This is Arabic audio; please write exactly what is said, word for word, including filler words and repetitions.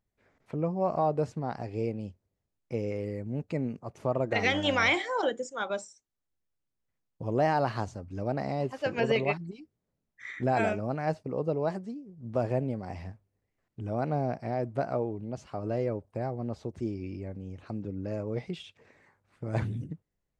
فاللي هو اقعد اسمع اغاني، إيه ممكن اتفرج تغني على. معاها ولا تسمع بس؟ والله على حسب، لو انا قاعد في حسب الاوضه مزاجك. لوحدي. لا لا، اه. لو انا قاعد في الاوضه لوحدي بغني معاها. لو انا قاعد بقى والناس حواليا وبتاع وانا صوتي يعني الحمد لله وحش ف